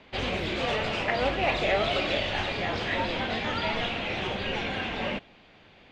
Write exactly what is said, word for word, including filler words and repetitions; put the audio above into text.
I don't think I can ever forget that. Yeah.